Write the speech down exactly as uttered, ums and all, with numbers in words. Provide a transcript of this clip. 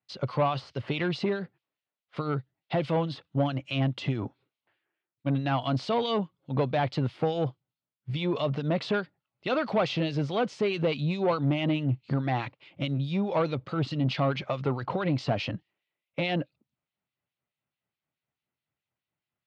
across the faders here for headphones one and two. I'm going to now unsolo. We'll go back to the full view of the mixer. The other question is, is let's say that you are manning your Mac and you are the person in charge of the recording session. And